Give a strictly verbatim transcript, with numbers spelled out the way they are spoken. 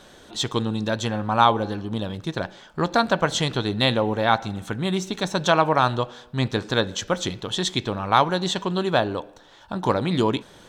Secondo un'indagine al Malaurea del duemilaventitré, l'ottanta per cento dei neolaureati in infermieristica sta già lavorando, mentre il tredici per cento si è iscritto a una laurea di secondo livello. Ancora migliori